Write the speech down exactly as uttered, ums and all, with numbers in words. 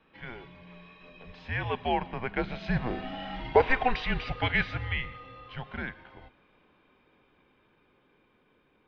Que en ser a la porta de casa seva va fer com si ensopegués amb mi. Jo crec